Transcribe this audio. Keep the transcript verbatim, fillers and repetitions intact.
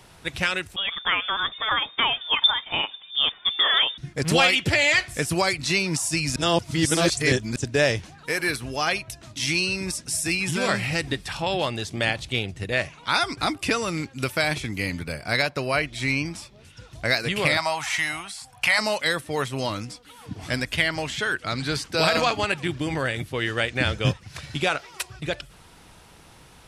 accounted for. It's whitey white, pants. It's white jeans season. No, if you even it today. It is white jeans season. You are head to toe on this match game today. I'm I'm killing the fashion game today. I got the white jeans. I got the you camo are. shoes, camo Air Force Ones, and the camo shirt. I'm just. Uh, Why do I want to do boomerang for you right now? And go. You got you got.